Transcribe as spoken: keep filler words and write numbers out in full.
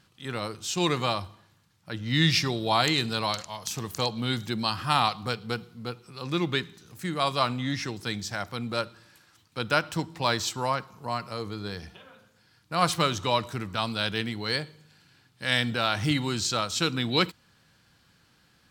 you know, sort of a, a usual way in that I, I sort of felt moved in my heart, but but but a little bit, a few other unusual things happened, but but that took place right right over there. Now, I suppose God could have done that anywhere, and uh, he was uh, certainly working.